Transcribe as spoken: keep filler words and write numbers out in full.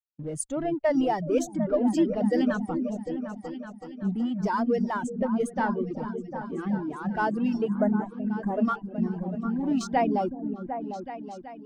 Restaurant ಅಲ್ಲಿ ಅದೆಷ್ಟು ಗೌಜಿ ಗದ್ದಲನಪ್ಪ. ಇಡೀ ಜಾಗವೆಲ್ಲ ಅಸ್ತವ್ಯಸ್ತ ಆಗೋಗಿದೆ. ನಾನು ಯಾಕಾದ್ರೂ ಇಲ್ಲಿಗೆ ಬಂದ ಕರ್ಮ. ನಂಗಂತೂ ಇಷ್ಟ ಇಲ್ಲ.